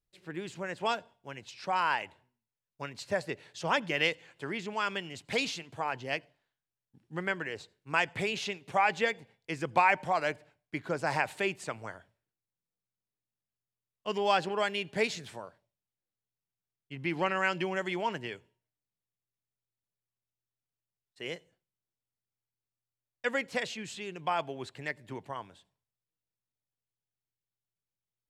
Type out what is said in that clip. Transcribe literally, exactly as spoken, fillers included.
produced when it's what? When it's tried, when it's tested. So I get it. The reason why I'm in this patient project, remember this, my patient project is a byproduct because I have faith somewhere. Otherwise, what do I need patience for? You'd be running around doing whatever you want to do. See it? Every test you see in the Bible was connected to a promise.